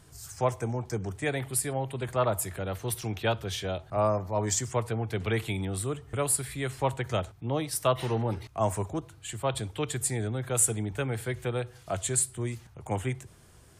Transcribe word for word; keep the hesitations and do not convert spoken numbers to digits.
foarte multe burtiere, inclusiv autodeclarație, care a fost trunchiată și a, a, au ieșit foarte multe breaking news-uri. Vreau să fie foarte clar. Noi, statul român, am făcut și facem tot ce ține de noi ca să limităm efectele acestui conflict